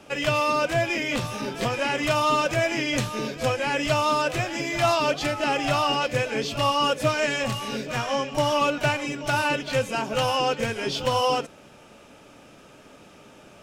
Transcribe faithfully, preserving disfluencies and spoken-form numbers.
دریا دلی تو دریا دلی تو دریا دلی یا که دریا دلش با توه نه ام البنین بلکه زهرا دلش با